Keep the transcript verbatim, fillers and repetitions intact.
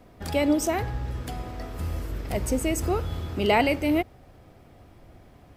के अनुसार अच्छे से इसको मिला लेते हैं।